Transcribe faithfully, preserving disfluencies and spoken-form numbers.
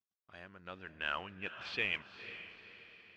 I am another now, and yet the same.